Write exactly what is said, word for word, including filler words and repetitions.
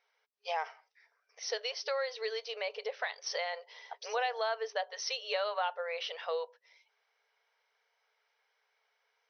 Yeah. So these stories really do make a difference. And Absolutely. What I love is that the C E O of Operation Hope